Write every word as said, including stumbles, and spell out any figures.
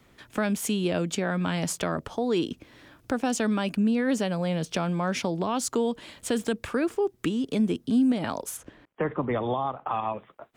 From C E O Jeremiah Staropoli. Professor Mike Mears at Atlanta's John Marshall Law School says the proof will be in the emails. There's going to be a lot of